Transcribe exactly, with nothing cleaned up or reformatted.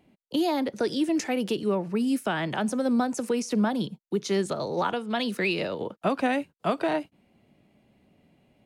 And they'll even try to get you a refund on some of the months of wasted money, which is a lot of money for you. Okay, okay.